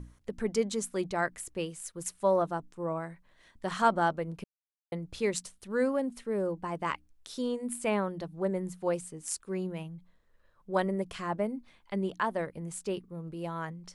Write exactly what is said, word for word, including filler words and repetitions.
The prodigiously dark space was full of uproar, the hubbub and confusion pierced through and through by that keen sound of women's voices screaming, one in the cabin and the other in the stateroom beyond.